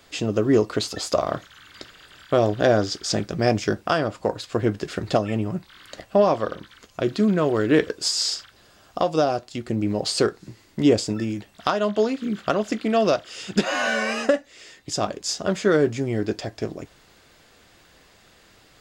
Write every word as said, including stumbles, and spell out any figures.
of the real crystal star. Well, as Sanctum Manager, I am of course prohibited from telling anyone. However, I do know where it is. Of that you can be most certain. Yes, indeed. I don't believe you. I don't think you know that. Besides, I'm sure a junior detective like